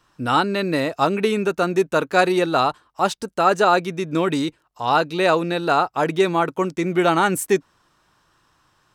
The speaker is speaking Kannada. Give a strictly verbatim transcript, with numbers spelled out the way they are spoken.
ನಾನ್ ನೆನ್ನೆ ಅಂಗ್ಡಿಯಿಂದ ತಂದಿದ್ ತರ್ಕಾರಿಯೆಲ್ಲ ಅಷ್ಟ್ ತಾಜಾ ಆಗಿದ್ದಿದ್ ನೋಡಿ ಆಗ್ಲೇ ಅವ್ನೆಲ್ಲ ಅಡ್ಗೆ ಮಾಡ್ಕೊಂಡ್ ತಿಂದ್ಬಿಡಣ ಅನ್ಸ್ತಿತ್ತು.